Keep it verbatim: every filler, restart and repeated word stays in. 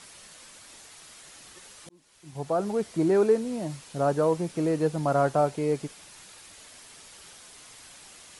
भोपाल में कोई किले उले नहीं है, राजाओं के किले जैसे मराठा के कि-